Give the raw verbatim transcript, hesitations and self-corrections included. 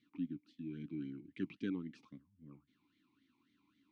Plus de petits, ouais, de capitaine en extra. Voilà.